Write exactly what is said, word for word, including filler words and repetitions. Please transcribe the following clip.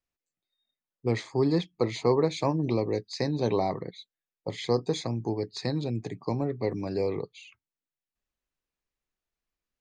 Les fulles per sobre són glabrescents a glabres, per sota són pubescents amb tricomes vermellosos.